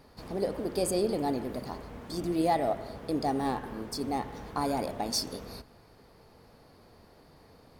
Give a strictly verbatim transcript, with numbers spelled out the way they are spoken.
ဒါပေမဲ့အခုလိုကယ်ဆယ်ရေးလုပ်ငန်းတွေလုပ်တဲ့အခါပြည်သူတွေကတော့အင်တာမန်ဂျင်းနဲ့အားရတဲ့အပိုင်းရှိတယ်